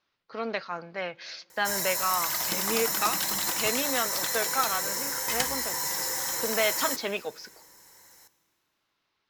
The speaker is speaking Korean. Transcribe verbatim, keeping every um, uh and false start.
그런 데 가는데 '나는 내가 뱀일까? 뱀이면 어떨까?'라는 생각도 해 본 적이 있었어. 근데 참 재미가 없을 거